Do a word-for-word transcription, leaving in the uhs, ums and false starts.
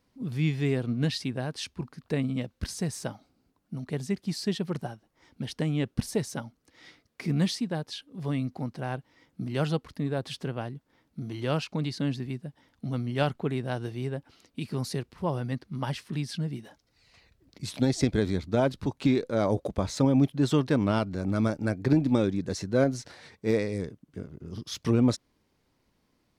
viver nas cidades porque têm a percepção, não quer dizer que isso seja verdade, mas têm a percepção que nas cidades vão encontrar melhores oportunidades de trabalho, melhores condições de vida, uma melhor qualidade de vida e que vão ser provavelmente mais felizes na vida. Isso não é sempre a verdade, porque a ocupação é muito desordenada. Na, na grande maioria das cidades, é, os problemas